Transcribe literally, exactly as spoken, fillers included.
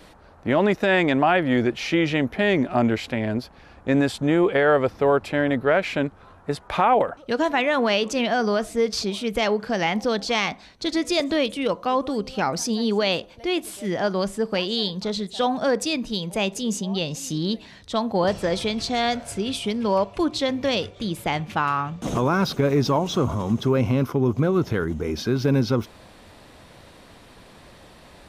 The only thing, in my view, that Xi Jinping understands in this new era of authoritarian aggression is power. 有看法认为，鉴于俄罗斯持续在乌克兰作战，这支舰队具有高度挑衅意味。对此，俄罗斯回应，这是中俄舰艇在进行演习。中国则宣称，此一巡逻不针对第三方。Alaska is also home to a handful of military bases and is of